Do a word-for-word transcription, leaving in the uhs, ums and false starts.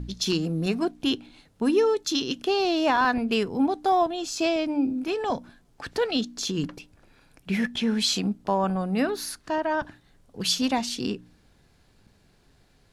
一めぐって武勇地行けやんでうむとみせんでのことについて琉球新報のニュースからお知らし